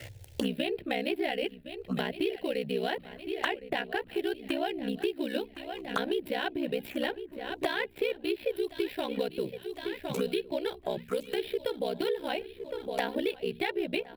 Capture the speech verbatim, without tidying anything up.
Event ম্যানেজারের বাতিল করে দেওয়ার আর টাকা ফেরত দেওয়ার নীতিগুলো আমি যা ভেবেছিলাম তার চেয়ে বেশি যুক্তিসঙ্গত। যদি কোনো অপ্রত্যাশিত বদল হয় তাহলে এটা ভেবে